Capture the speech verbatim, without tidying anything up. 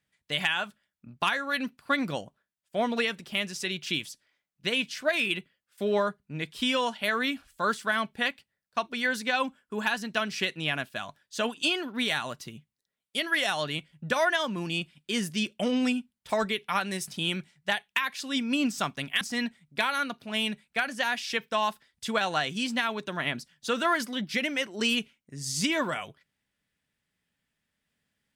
They have Byron Pringle, formerly of the Kansas City Chiefs. They trade for N'Keal Harry, first round pick a couple years ago, who hasn't done shit in the N F L. So in reality, in reality, Darnell Mooney is the only target on this team that actually means something. Anderson got on the plane, got his ass shipped off to L A. He's now with the Rams. So there is legitimately zero